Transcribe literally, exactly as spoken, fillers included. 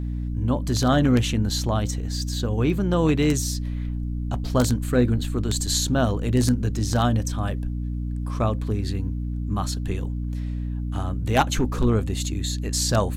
not designerish in the slightest. So even though it is a pleasant fragrance for others to smell, it isn't the designer type, crowd-pleasing mass appeal. Um, the actual colour of this juice itself